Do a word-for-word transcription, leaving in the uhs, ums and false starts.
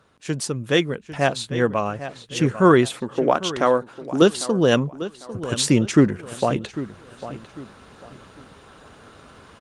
Should some vagrant pass nearby, she hurries from her watchtower, lifts a limb, and puts the intruder to flight.